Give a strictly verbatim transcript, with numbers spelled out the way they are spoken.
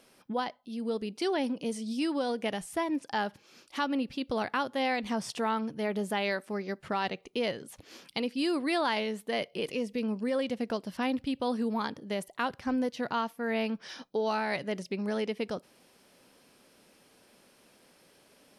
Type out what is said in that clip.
what you will be doing is you will get a sense of how many people are out there and how strong their desire for your product is. And if you realize that it is being really difficult to find people who want this outcome that you're offering, or that it's being really difficult